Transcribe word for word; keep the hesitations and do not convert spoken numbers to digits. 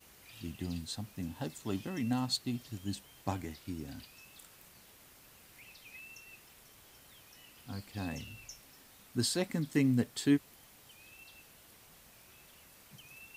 be doing something hopefully very nasty to this bugger here. Okay, the second thing that two